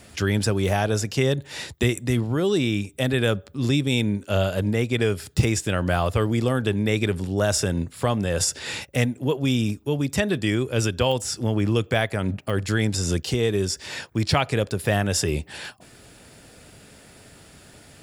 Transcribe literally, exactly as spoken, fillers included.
dreams that we had as a kid, they they really ended up leaving a, a negative taste in our mouth, or we learned a negative lesson from this. And what we what we tend to do as adults when we look back on our dreams as a kid is we chalk it up to fantasy.